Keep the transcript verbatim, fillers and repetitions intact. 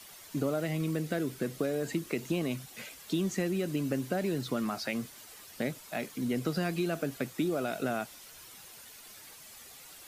dólares en inventario, usted puede decir que tiene quince días de inventario en su almacén. ¿Eh? Y entonces aquí la perspectiva, la, la,